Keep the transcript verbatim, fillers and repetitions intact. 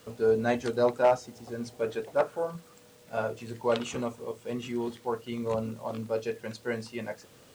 of the Niger Delta Citizens Budget Platform, uh, which is a coalition of, of N G Os working on, on budget transparency and access.